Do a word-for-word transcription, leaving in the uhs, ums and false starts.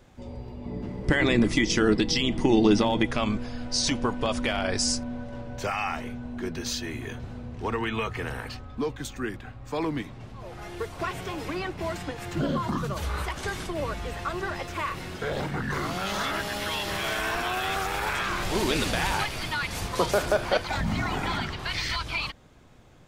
Apparently in the future, the gene pool has all become super buff guys. Ty, good to see you. What are we looking at? Locust Raid. Follow me. Requesting reinforcements to the hospital. Sector four is under attack. Ooh, in the back.